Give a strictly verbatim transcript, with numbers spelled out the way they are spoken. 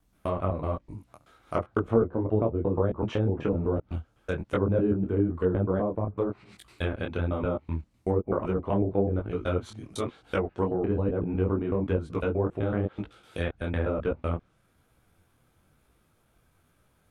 Uh, I've heard from a lot of people channel children and never knew the grandfather and then um or or other uncle and uh some that were probably like I've never knew them as beforehand and and uh